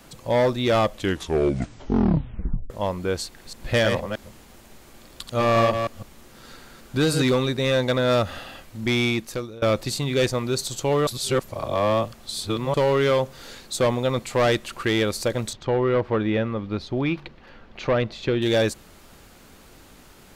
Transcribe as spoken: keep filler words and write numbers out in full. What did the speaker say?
all the objects on this panel. Uh, this is the only thing I'm gonna be uh, teaching you guys on this tutorial. Uh, tutorial. So I'm gonna try to create a second tutorial for the end of this week, trying to show you guys